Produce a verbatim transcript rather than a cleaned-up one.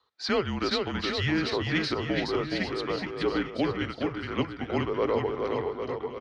Sealjuures oli Jeesus teisel poolel seitsme ja veel kolmekümne lõppu kolme värava taga.